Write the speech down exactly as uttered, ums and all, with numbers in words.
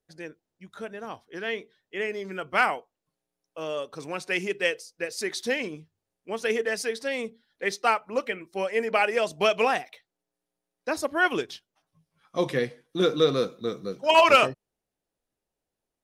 then you cutting it off. It ain't it ain't even about uh because once they hit that that sixteen, once they hit that sixteen, they stop looking for anybody else but black. That's a privilege. Okay, look, look, look, look, look. Quota. Okay.